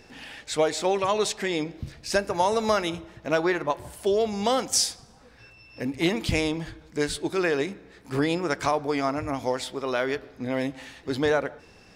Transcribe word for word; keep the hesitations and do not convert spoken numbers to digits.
So I sold all this cream, sent them all the money, and I waited about four months. And in came this ukulele, green with a cowboy on it and a horse with a lariat and everything. It was made out of